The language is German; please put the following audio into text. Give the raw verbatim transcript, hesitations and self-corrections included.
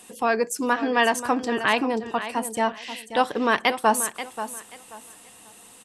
Folge zu machen, weil das kommt im eigenen Podcast ja doch immer etwas